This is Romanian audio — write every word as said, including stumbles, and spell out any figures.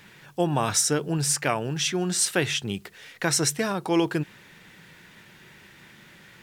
o masă, un scaun și un sfeșnic, ca să stea acolo când